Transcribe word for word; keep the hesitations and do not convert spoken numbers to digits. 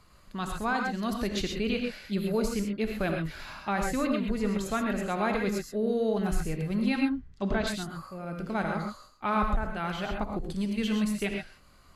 Москва девяносто четыре и восемь эф эм. А сегодня будем с вами разговаривать о наследовании, о брачных договорах, о продаже, о покупке недвижимости.